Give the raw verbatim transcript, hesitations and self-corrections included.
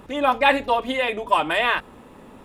พี่ลองแก้ที่ตัวพี่เองดูก่อนไหมอ่ะ